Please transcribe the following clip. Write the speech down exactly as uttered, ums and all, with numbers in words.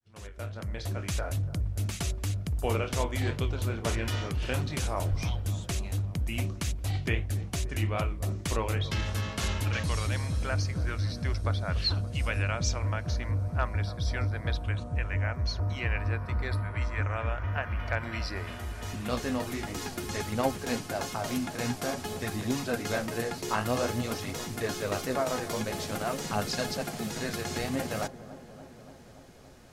Novetats amb més qualitat. Podràs gaudir de totes les variants del Trance i House. Deep, Tech, Tribal, Progressive. Recordarem clàssics dels estius passats i ballaràs al màxim amb les sessions de mescles elegants i energètiques de D J Rada a Nikan D J. No te n'oblidis, de dinou trenta a vint trenta, de dilluns a divendres, a Another Music, des de la teva ràdio convencional al cent set punt tres F M de la